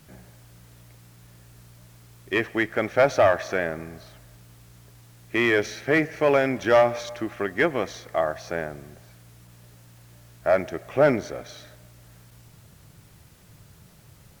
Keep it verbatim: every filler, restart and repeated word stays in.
If we confess our sins, he is faithful and just to forgive us our sins and to cleanse us